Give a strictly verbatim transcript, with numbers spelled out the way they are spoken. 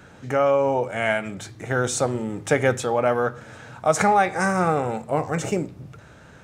go and here's some tickets or whatever. I was kind of like, oh, Orange came.